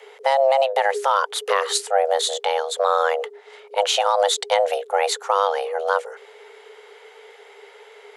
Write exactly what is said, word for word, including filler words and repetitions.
Then many bitter thoughts passed through Missus Dale's mind, and she almost envied Grace Crawley, her lover.